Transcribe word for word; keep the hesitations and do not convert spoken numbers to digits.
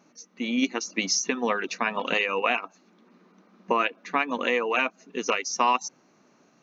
D E has to be similar to triangle A O F, but triangle A O F is isosceles.